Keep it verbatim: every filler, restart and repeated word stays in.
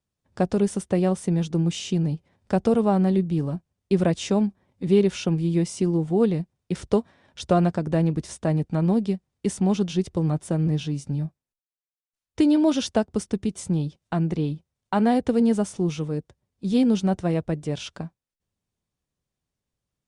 который состоялся между мужчиной, которого она любила, и врачом, верившим в ее силу воли и в то, что она когда-нибудь встанет на ноги и сможет жить полноценной жизнью. Ты не можешь так поступить с ней, Андрей. Она этого не заслуживает. Ей нужна твоя поддержка.